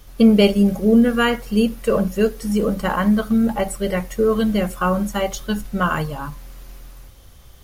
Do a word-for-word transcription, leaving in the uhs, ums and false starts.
In Berlin-Grunewald lebte und wirkte sie unter anderem als Redakteurin der Frauenzeitschrift "Maja".